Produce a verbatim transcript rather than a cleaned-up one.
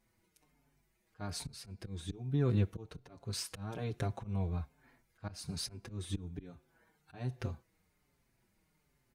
Kasno sam te uzljubio, ljepoto tako stara i tako nova. Kasno sam te uzljubio. A eto,